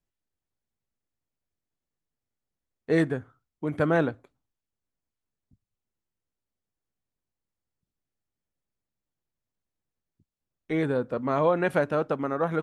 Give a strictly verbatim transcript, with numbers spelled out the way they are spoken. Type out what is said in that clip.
ايه ده؟ وانت مالك؟ ايه ده؟ طب ما هو نفعت اهو، طب ما انا اروح